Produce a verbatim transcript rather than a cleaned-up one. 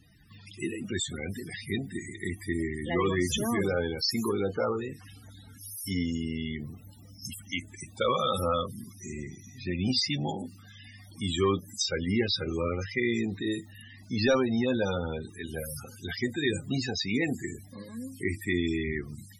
Era impresionante la gente. Este, la yo de hecho fui a la de las cinco de la tarde y, y, y estaba eh, llenísimo y yo salía a saludar a la gente y ya venía la, la, la gente de las misas siguientes. Uh-huh. Este,